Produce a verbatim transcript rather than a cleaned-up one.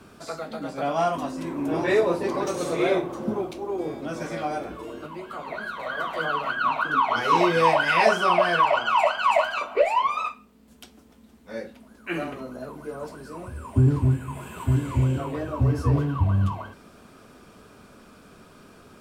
Nos grabaron así. No veo, sí, con otro veo. Puro, puro. No sé si lo agarran. También cabrones para agarrar. Ahí viene eso, mero. A ver. No, la última vez que hicimos. El gobierno dice.